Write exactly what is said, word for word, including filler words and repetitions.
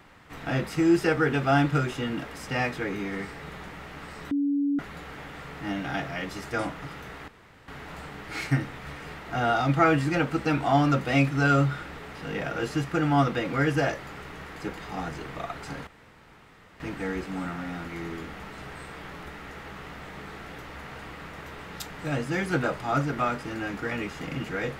I have two separate Divine Potion stacks right here. And I, I just don't... uh, I'm probably just going to put them all in the bank though. So yeah, let's just put them all in the bank. Where is that deposit box? I think there is one around here. Guys, there's a deposit box in a Grand Exchange, right?